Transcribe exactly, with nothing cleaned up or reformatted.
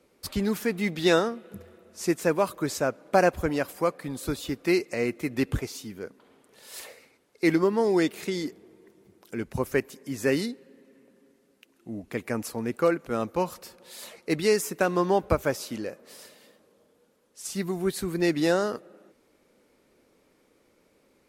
Ce qui nous fait du bien, c'est de savoir que ça n'est pas la première fois qu'une société a été dépressive. Et le moment où écrit le prophète Isaïe, ou quelqu'un de son école, peu importe, eh bien c'est un moment pas facile. Si vous vous souvenez bien,